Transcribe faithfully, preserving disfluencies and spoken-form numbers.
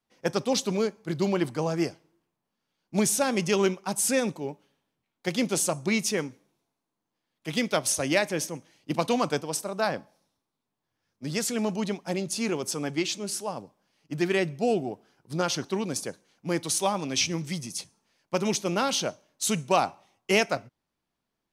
Это то, что мы придумали в голове. Мы сами делаем оценку каким-то событиям, каким-то обстоятельствам, и потом от этого страдаем. Но если мы будем ориентироваться на вечную славу и доверять Богу в наших трудностях, мы эту славу начнем видеть. Потому что наша судьба – это